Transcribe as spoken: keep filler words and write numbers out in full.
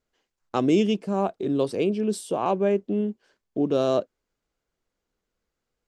Amerika in Los Angeles zu arbeiten oder